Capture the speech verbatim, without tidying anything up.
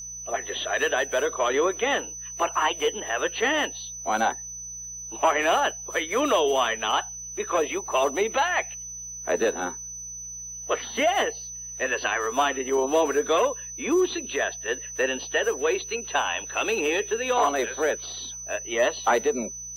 Well, I decided I'd better call you again, but I didn't have a chance. Why not? Why not? Well, you know why not. Because you called me back. I did, huh? Well, yes. And as I reminded you a moment ago, you suggested that instead of wasting time coming here to the office... Only Fritz. Uh, yes? I didn't